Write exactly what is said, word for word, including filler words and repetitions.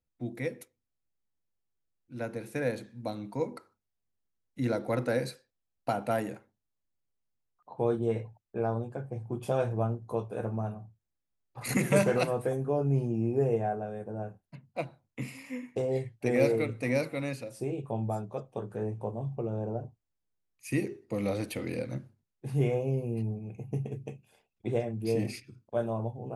Phuket, la tercera es Bangkok y la cuarta es Pattaya. Oye, la única que he escuchado es Bangkok, hermano. Pero no tengo ni idea, la verdad. ¿Te quedas con, Este, te quedas con esa? sí, con Bangkok porque desconozco, la verdad. Sí, pues lo has hecho bien, ¿eh? Bien, bien, Sí, bien. sí. Bueno, vamos una